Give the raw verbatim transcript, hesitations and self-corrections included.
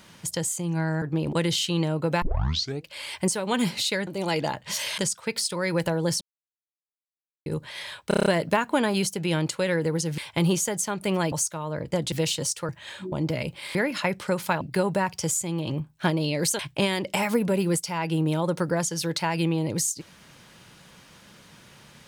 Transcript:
A singer, me, what does she know? Go back to music. And so I want to share something like that. This quick story with our listeners. But back when I used to be on Twitter, there was a, and he said something like, scholar that vicious toward one day, very high profile, go back to singing, honey, or something. And everybody was tagging me. All the progressives were tagging me. And it was